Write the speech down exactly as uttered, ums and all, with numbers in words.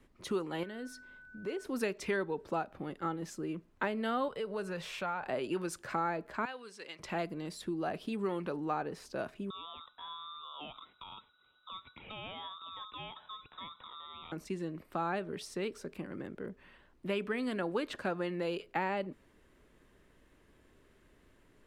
to Elena's, this was a terrible plot point, honestly. I know it was a shot at, it was Kai. Kai was the antagonist who, like, he ruined a lot of stuff. He on season five or six, I can't remember. They bring in a witch coven, they add